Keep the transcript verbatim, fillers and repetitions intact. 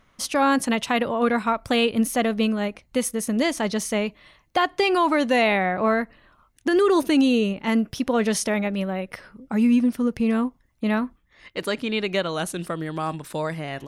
restaurants and I try to order hot plate, instead of being like this, this, and this, I just say, that thing over there, or the noodle thingy. And people are just staring at me like, are you even Filipino? You know? It's like you need to get a lesson from your mom beforehand.